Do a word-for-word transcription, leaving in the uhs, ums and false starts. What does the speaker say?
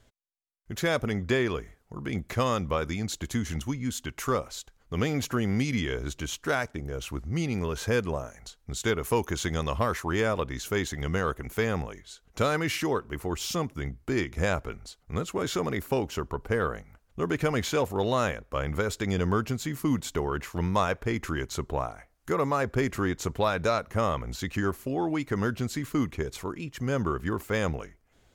It's happening daily. We're being conned by the institutions we used to trust. The mainstream media is distracting us with meaningless headlines instead of focusing on the harsh realities facing American families. Time is short before something big happens, and that's why so many folks are preparing. They're becoming self-reliant by investing in emergency food storage from My Patriot Supply. Go to my patriot supply dot com and secure four-week emergency food kits for each member of your family.